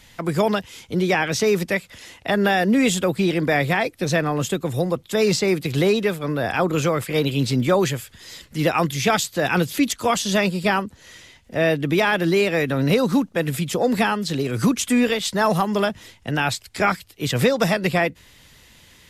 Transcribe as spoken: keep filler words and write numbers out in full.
begonnen in de jaren zeventig. En uh, nu is het ook hier in Bergijk. Er zijn al een stuk of honderdtweeënzeventig leden van de ouderenzorgvereniging Sint-Jozef... die er enthousiast uh, aan het fietscrossen zijn gegaan. Uh, de bejaarden leren dan heel goed met de fietsen omgaan. Ze leren goed sturen, snel handelen. En naast kracht is er veel behendigheid.